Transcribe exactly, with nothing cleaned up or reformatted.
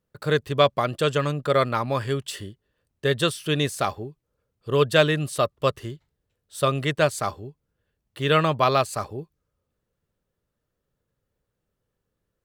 ପାଖରେ ଥିବା ପାଞ୍ଚ ଜଣଙ୍କର ନାମ ହେଉଛି ତେଜସ୍ୱିନୀ ସାହୁ, ରୋଜାଲିନ ଶତପଥୀ, ସଙ୍ଗୀତା ସାହୁ, କିରଣବାଲା ସାହୁ